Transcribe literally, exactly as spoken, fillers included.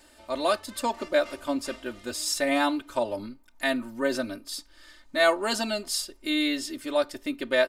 I'd like to talk about the concept of the sound column and resonance. Now, resonance is, if you like to think about